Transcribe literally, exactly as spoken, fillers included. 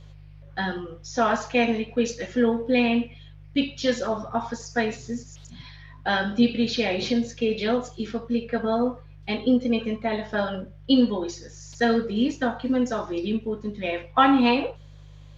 um, SARS can request a floor plan, pictures of office spaces, um, depreciation schedules if applicable, and internet and telephone invoices. So these documents are very important to have on hand